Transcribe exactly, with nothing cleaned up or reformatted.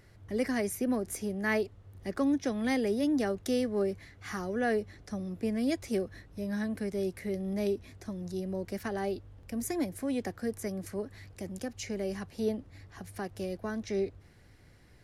呢個係史無前例。公眾呢理應有機會考慮同辯論一條影響佢哋權利同義務嘅法例。咁聲明呼籲特區政府緊急處理合憲合法嘅關注。